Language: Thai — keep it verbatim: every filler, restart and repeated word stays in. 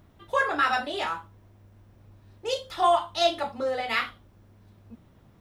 พูดมามาแบบนี้เหรอนี่โทรเองกับมือเลยนะ